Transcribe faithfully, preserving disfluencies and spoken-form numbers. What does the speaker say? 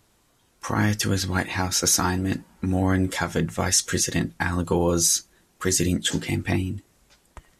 Prior to his White House assignment, Moran covered Vice President Al Gore's presidential campaign.